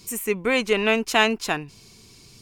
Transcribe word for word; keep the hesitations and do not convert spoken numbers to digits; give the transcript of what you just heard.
Sisi bridge no nchan-chan.